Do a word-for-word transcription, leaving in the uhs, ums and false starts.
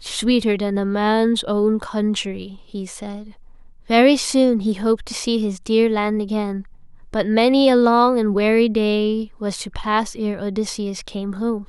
Sweeter than a man's own country, he said. Very soon he hoped to see his dear land again, but many a long and weary day was to pass ere Odysseus came home.